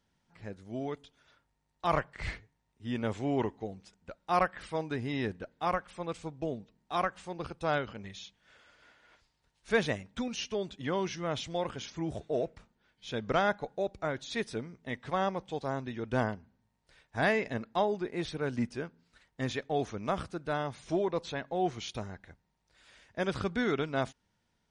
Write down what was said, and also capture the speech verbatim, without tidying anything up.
het woord ark hier naar voren komt. De ark van de Heer, de ark van het verbond, ark van de getuigenis. Vers één. Toen stond Jozua 's morgens vroeg op. Zij braken op uit Sittim en kwamen tot aan de Jordaan. Hij en al de Israëlieten, en zij overnachten daar voordat zij overstaken. En het gebeurde na